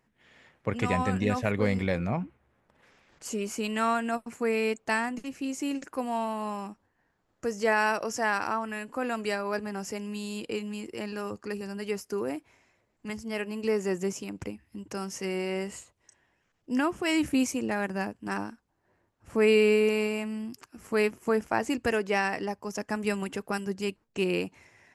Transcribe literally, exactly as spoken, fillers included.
porque ya No, no entendías algo de inglés, fue, ¿no? sí, sí, no, no fue tan difícil como, pues ya, o sea, a uno en Colombia, o al menos en mi, en mi, en los colegios donde yo estuve, me enseñaron inglés desde siempre. Entonces, no fue difícil, la verdad, nada. Fue, mm, fue, fue fácil, pero ya la cosa cambió mucho cuando llegué